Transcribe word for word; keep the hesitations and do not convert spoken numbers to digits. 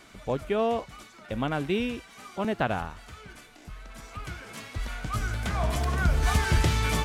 Potxo, emanaldi honetara.